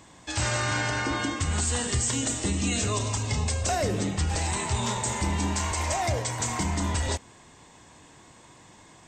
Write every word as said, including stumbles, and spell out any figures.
No sé decir te quiero, hey.